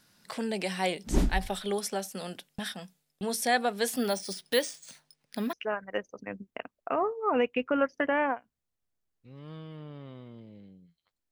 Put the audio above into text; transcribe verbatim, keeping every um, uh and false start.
Kunde geheilt. Einfach loslassen und machen. Du musst selber wissen, dass du es bist. Claro, en estos meses. Oh, ¿de qué color será? Mm.